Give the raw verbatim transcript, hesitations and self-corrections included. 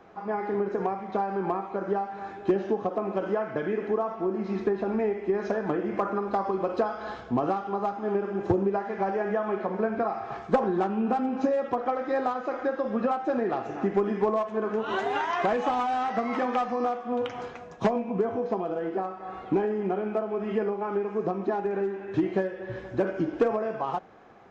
में आके मेरे से माफी चाहे, मैं माफ कर दिया, केस को खत्म कर दिया। डबीरपुरा पुलिस स्टेशन में एक केस है, महिदीपट्टनम का कोई बच्चा मजाक मजाक में मेरे को फोन मिला के गालियां दिया, मैं कंप्लेन करा। जब लंदन से पकड़ के ला सकते तो गुजरात से नहीं ला सकती पुलिस। बोलो आप मेरे को कैसा आया धमकियों का फोन? आपको कौन को बेवकूफ समझ रही क्या? नहीं, नरेंद्र मोदी के लोग मेरे को धमकियां दे रही। ठीक है, जब इतने बड़े बाहर